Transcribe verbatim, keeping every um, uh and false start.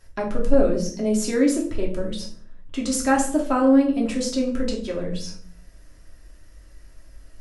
I propose, in a series of papers, to discuss the following interesting particulars.